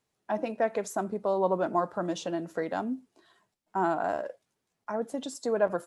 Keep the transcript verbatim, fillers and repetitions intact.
I think that gives some people a little bit more permission and freedom. Uh, I would say just do whatever